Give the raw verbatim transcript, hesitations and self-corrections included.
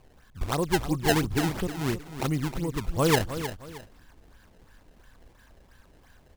ভারতের ফুটবলের ভবিষ্যৎ নিয়ে আমি রীতিমতো ভয়ে আছি।